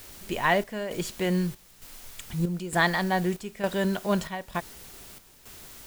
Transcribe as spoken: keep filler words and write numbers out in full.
wie Alke. Ich bin Human Design Analytikerin und Heilpraktikerin.